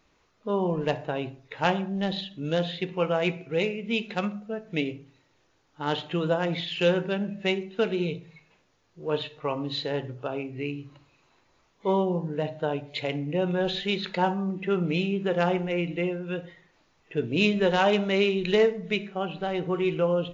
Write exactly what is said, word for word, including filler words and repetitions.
O let thy kindness merciful, I pray thee, comfort me, as to thy servant faithfully was promised by thee. O let thy tender mercies come to me, that I may live, to me that I may live, because thy holy laws